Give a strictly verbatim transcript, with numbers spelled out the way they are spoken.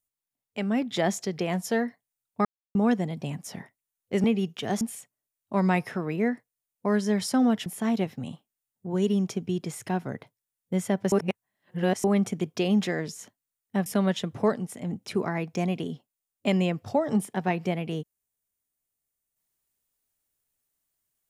Am I just a dancer, or more than a dancer? Is it just or my career, or is there so much inside of me waiting to be discovered? This episode will go into the dangers of so much importance to our identity and the importance of identity